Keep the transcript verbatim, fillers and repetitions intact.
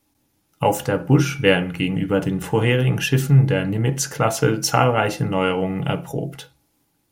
Auf der Bush werden gegenüber den vorherigen Schiffen der Nimitz-Klasse zahlreiche Neuerungen erprobt.